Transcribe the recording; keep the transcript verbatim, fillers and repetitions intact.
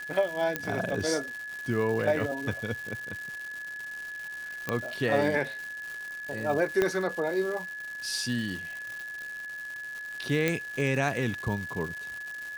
No manches, ah, hasta apenas. Estuvo bueno. Ok. A, a ver. Eh, a ver, ¿tienes una por ahí, bro? Sí. ¿Qué era el Concorde?